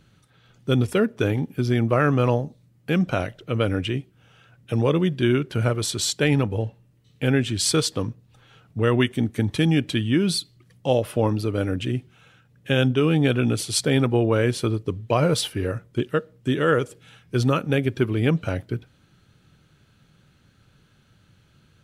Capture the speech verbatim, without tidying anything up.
Then the third thing is the environmental impact of energy. And what do we do to have a sustainable energy system where we can continue to use all forms of energy and doing it in a sustainable way so that the biosphere, the earth, the earth, is not negatively impacted?